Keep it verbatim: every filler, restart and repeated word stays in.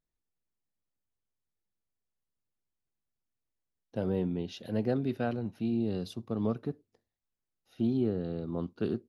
تمام ماشي، انا جنبي فعلا في سوبر ماركت في منطقة